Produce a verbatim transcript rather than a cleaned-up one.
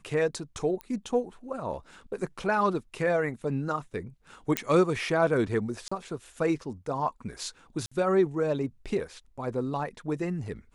cared to talk, he talked well, but the cloud of caring for nothing, which overshadowed him with such a fatal darkness, was very rarely pierced by the light within him.